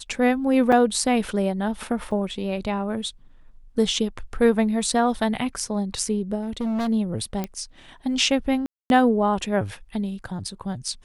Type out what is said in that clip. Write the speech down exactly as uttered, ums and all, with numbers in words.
trim, we rode safely enough for forty-eight hours, the ship proving herself an excellent sea boat in many respects, and shipping no water of any consequence.